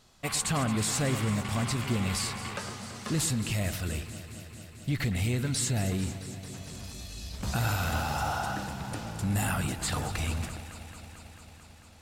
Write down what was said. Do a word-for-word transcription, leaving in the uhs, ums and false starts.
Next time you're savouring a pint of Guinness, listen carefully. You can hear them say, "Ah, now you're talking."